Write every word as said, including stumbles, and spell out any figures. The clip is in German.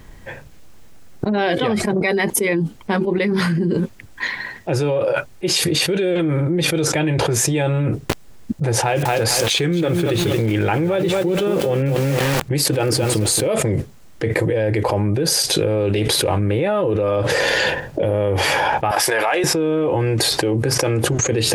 Äh, doch, Ja, ich kann gerne erzählen. Kein Problem. also äh, ich, ich würde, mich würde es gerne interessieren, weshalb das Gym dann für dich irgendwie langweilig wurde und wie du dann so zum Surfen gekommen bist. Äh, lebst du am Meer oder äh, war es eine Reise und du bist dann zufällig